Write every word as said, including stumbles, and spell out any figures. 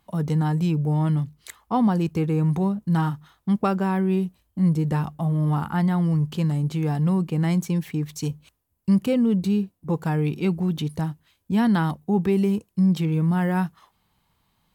ọdịnala Igbo ọnụ. Ọ malitere mbụ na mpaghara ndịda ọwụwa anyanwụ nke Naịjirịa n'oge nineteen fifty. Nkenụdị bụkarị egwu jita, ya na obere njirimara